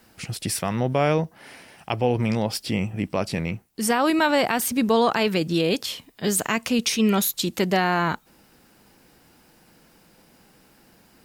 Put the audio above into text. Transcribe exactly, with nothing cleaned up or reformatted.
Swan Mobile a bol v minulosti vyplatený. Zaujímavé asi by bolo aj vedieť, z akej činnosti teda